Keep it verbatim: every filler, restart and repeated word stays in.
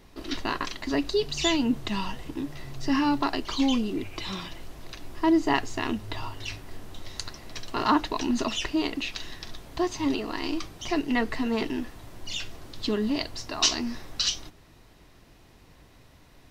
that, because I keep saying darling. So how about I call you darling? How does that sound, darling? Well, that one was off pitch. But anyway, come, no, come in. Your lips, darling.